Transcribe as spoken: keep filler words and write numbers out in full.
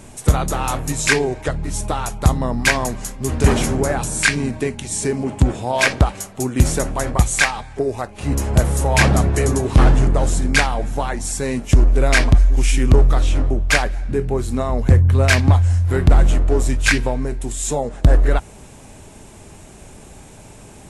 Estrada avisou que a pista tá mamão. No trecho é assim, tem que ser muito roda. Polícia pra embaçar, porra aqui é foda. Pelo rádio dá o sinal, vai, sente o drama. Cochilou, cachimbo cai, depois não reclama. Verdade positiva, aumenta o som, é gra...